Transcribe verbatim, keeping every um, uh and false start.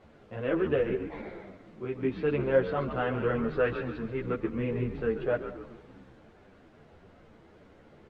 And every day, we'd be sitting there sometime during the sessions, and he'd look at me and he'd say, Chuck,